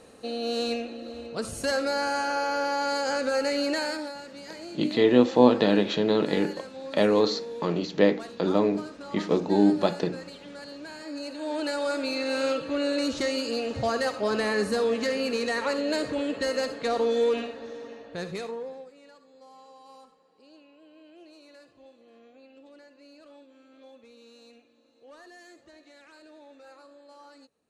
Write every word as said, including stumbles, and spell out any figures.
It carried four directional arrows on its back, along with a go button.